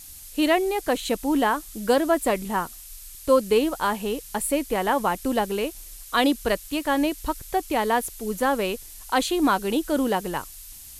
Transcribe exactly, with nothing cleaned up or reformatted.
हिरण्यकश्यपूला गर्व चढला, तो देव आहे असे त्याला वाटू लागले आणि प्रत्येकाने फक्त त्यालाच पूजावे अशी मागणी करू लागला.